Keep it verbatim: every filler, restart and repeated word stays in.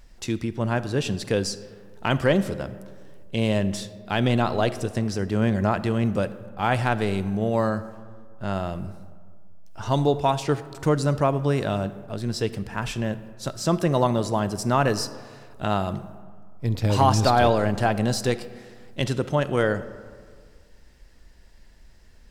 to people in high positions because I'm praying for them. And I may not like the things they're doing or not doing, but I have a more um, humble posture towards them probably. Uh, I was going to say compassionate, so, something along those lines. It's not as um, hostile or antagonistic. And to the point where